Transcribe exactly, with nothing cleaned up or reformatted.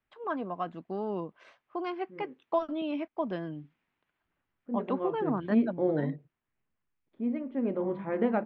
엄청 많이 봐 가지고 음. 흥행했겠거니 했거든. 근데 어 또 뭔가 흥행은 그 안 기 됐나 보네. 어 기생충이 너무 잘 돼 아. 가